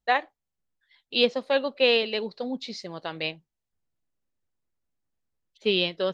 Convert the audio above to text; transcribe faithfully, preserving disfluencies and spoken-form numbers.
Y eso fue algo que le gustó muchísimo también. Sí, entonces